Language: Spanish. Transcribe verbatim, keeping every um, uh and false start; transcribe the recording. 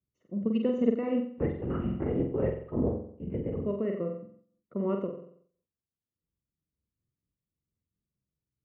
Un poquito acerca del personaje que tú eres como entender un poco de co- cómo va todo.